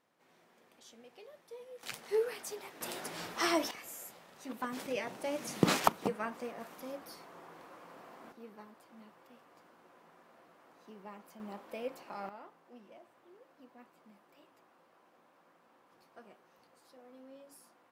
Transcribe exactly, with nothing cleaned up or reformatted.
I should make an update. Who wants an update? Oh yes! You want the update? You want the update? You want an update? You want an update, huh? Oh yes, you want an update? Okay, so anyways,